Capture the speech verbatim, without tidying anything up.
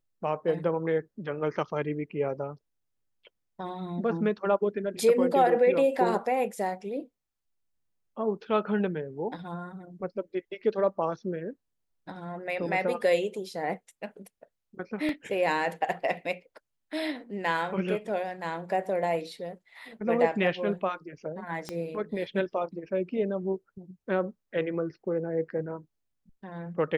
वहाँ पे हाँ एकदम हमने जंगल सफारी भी किया था। हाँ हाँ बस हाँ। मैं थोड़ा बहुत है ना जिम डिसअपॉइंटेड हूँ कि कॉर्बेट ये आपको। कहाँ पे है एग्जैक्टली? हाँ उत्तराखंड में है वो। हाँ हाँ मतलब दिल्ली के थोड़ा पास में है। हाँ। मैं तो मैं भी मतलब गई थी शायद। मतलब से याद आ रहा है मेरे को, नाम के मतलब थोड़ा नाम का थोड़ा इशू है। मतलब वो बट एक आपने नेशनल बोल। पार्क जैसा है। हाँ जी। वो एक नेशनल पार्क जैसा है कि है ना वो एनिमल्स को है ना एक है ना हाँ प्रोटेक्ट